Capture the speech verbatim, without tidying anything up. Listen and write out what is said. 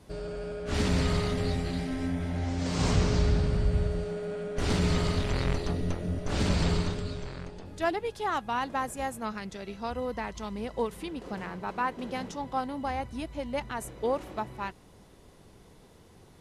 جالبه که اول بعضی از ناهنجاری ها رو در جامعه عرفی میکنن و بعد میگن چون قانون باید یه پله از عرف و فرهنگ